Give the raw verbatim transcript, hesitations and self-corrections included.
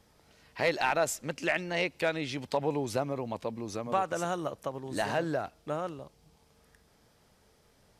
هاي الاعراس مثل عندنا هيك كانوا يجيبوا طبل وزمر وما طبل وزمر بعد لهلا الطبل والزمر لهلا لهلا